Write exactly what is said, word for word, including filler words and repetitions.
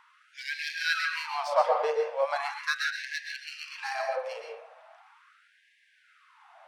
وعلى آله وصحبه ومن اهتدى بهديه إلى يوم الدين.